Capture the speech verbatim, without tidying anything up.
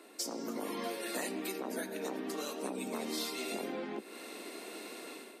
Back and get it crackin' in the club when we hit shit.